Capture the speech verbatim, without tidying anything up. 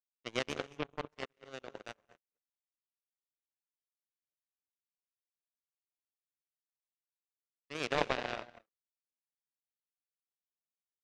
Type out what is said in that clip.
Añadir un diez por ciento de lo volado. Sí, no, para...